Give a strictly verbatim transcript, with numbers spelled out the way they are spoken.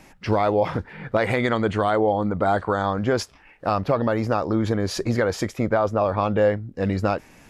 drywall, like hanging on the drywall in the background. Just um, talking about he's not losing his, he's got a sixteen thousand dollar Hyundai and he's not